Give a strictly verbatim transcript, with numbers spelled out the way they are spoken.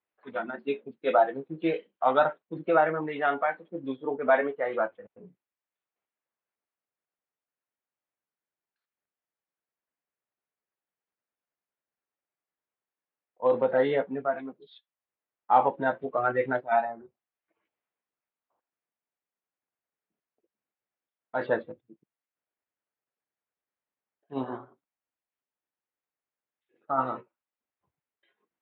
को जानना चाहिए खुद के बारे में क्योंकि अगर खुद के बारे में हम नहीं जान पाए तो फिर दूसरों के बारे में क्या ही बात करेंगे। और बताइए अपने बारे में कुछ? आप अपने आप को कहाँ देखना चाह रहे हैं अभी? अच्छा, अच्छा, ठीक है। हुँ, हुँ। हाँ, हाँ।